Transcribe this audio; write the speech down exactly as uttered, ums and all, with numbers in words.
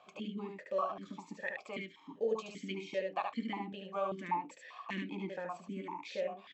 a workable and cost-effective audio solution that could then be rolled out um, in advance of the election.